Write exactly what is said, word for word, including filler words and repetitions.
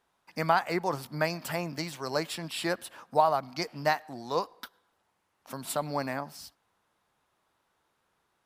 Am I able to maintain these relationships while I'm getting that look from someone else?